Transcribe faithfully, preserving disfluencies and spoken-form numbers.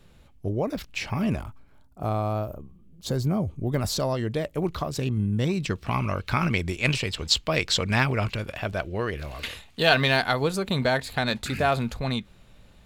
Well, what if China uh, says, no, we're going to sell all your debt? It would cause a major problem in our economy. The interest rates would spike. So now we don't have to have that worry any longer. Yeah, I mean, I, I was looking back to kind of two thousand twenty